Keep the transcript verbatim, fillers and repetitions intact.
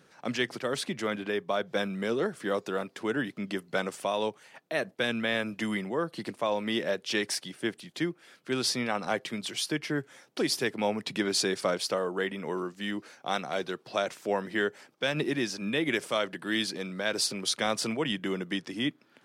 I'm Jake Latarski, joined today by Ben Miller. If you're out there on Twitter, you can give Ben a follow at BenManDoingWork. You can follow me at Jakeski fifty-two. If you're listening on iTunes or Stitcher, please take a moment to give us a five-star rating or review on either platform here. Ben, it is negative five degrees in Madison, Wisconsin. What are you doing to beat the heat?